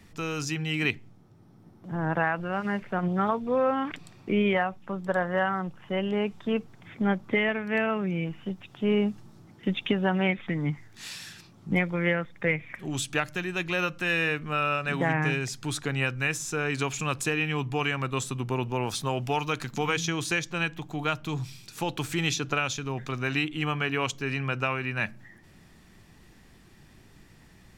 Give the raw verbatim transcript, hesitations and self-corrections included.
зимни игри? Радваме се много и аз поздравявам целия екип на Тервел и всички, всички замесени. Неговия успех. Успяхте ли да гледате а, неговите да. спускания днес? А, изобщо на целия ни отбор имаме доста добър отбор в сноуборда. Какво беше усещането, когато фотофиниша трябваше да определи имаме ли още един медал или не?